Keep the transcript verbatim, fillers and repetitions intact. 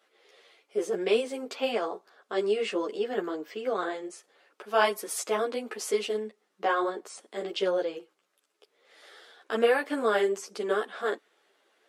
His amazing tail, unusual even among felines, provides astounding precision, balance, and agility. American lions do not hunt.